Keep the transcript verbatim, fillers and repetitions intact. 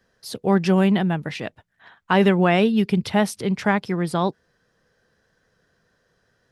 or join a membership. Either way, you can test and track your results